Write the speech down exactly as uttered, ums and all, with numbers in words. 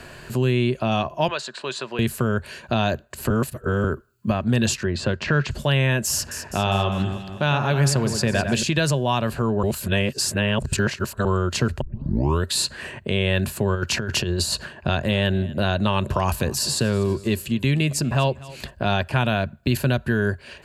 Uh, almost exclusively for uh, for, for uh, ministry, so church plants. Um, well, I guess I wouldn't say that, but she does a lot of her work for Snap Church for church works and for churches uh, and uh, nonprofits. So if you do need some help, uh, kind of beefing up your